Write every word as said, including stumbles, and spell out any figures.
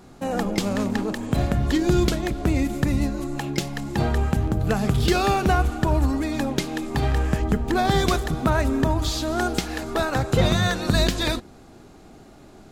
You make me feel like you're not for real. You play with my emotions, but I can't let you